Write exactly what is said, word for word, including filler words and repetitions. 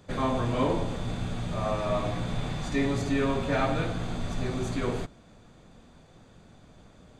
Comp remote, uh, stainless steel cabinet, stainless steel